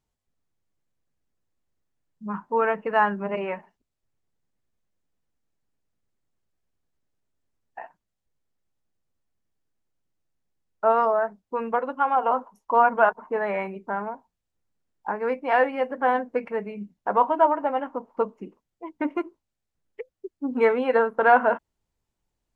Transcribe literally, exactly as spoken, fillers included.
محفورة كده على المراية. اه تكون برضه فاهمة اللي هو تذكار بقى كده يعني فاهمة. عجبتني اوي بجد فعلا الفكرة دي، هبقى اخدها برضه منها في خطوبتي. جميلة بصراحة.